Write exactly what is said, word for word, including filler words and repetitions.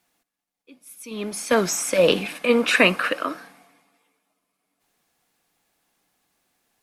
It seemed so safe and tranquil.